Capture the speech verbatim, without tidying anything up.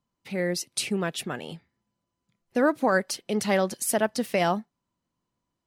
taxpayers too much money. The report, entitled Set Up to Fail,